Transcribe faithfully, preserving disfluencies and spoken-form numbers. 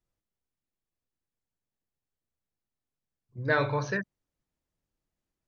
Não, com certeza.